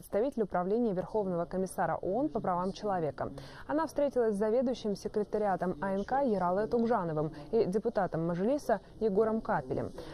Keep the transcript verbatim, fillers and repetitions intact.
представитель управления Верховного комиссара ООН по правам человека. Она встретилась с заведующим секретариатом АНК Ералы Тугжановым и депутатом Мажилиса Егором Капелем.